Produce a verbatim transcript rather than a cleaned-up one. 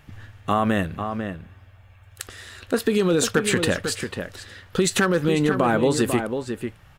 Amen. Amen. Let's begin with a scripture text. Please turn with me in your Bibles if you